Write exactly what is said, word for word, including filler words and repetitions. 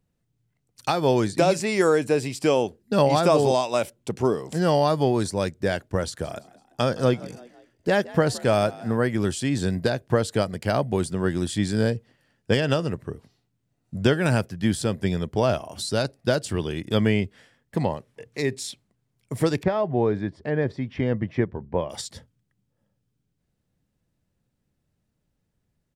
I've always does he, he or does he still? No, he still I've has always, a lot left to prove. No, I've always liked Dak Prescott. I, like Dak, Dak Prescott in the regular season. Dak Prescott and the Cowboys in the regular season. They they got nothing to prove. They're going to have to do something in the playoffs. That that's really. I mean, come on. It's for the Cowboys. It's N F C Championship or bust.